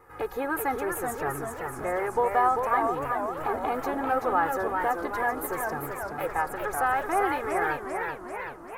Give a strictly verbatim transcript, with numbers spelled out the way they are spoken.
A keyless entry system, variable bell timing, an engine immobilizer theft deterrent system, a passenger side vanity mirror.